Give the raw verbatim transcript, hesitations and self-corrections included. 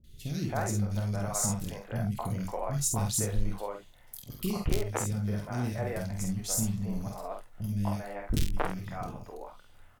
Eljut az ember arra a szintre, amikor azt érzi, hogy a képességével elérnek egy bizonyos színvonalat, amelyek publikálhatóak.